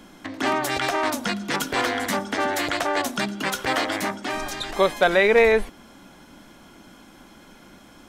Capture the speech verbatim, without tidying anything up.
Costa Alegre es